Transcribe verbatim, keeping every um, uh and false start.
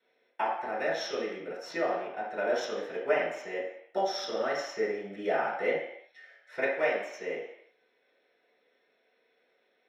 attraverso le vibrazioni, attraverso le frequenze, possono essere inviate frequenze